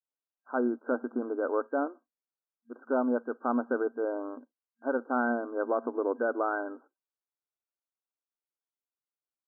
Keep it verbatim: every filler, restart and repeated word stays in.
how you trust a team to get work done. With Scrum, you have to promise everything ahead of time. You have lots of little deadlines.